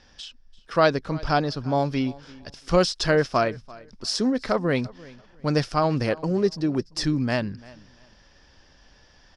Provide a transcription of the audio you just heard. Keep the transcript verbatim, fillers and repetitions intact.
cried the companions of Monvi, at first terrified, but soon recovering, when they found they had only to do with two men.